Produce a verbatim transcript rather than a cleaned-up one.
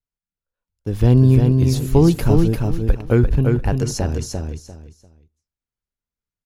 The venue, the venue is fully covered, covered but open, open at the side. At the side.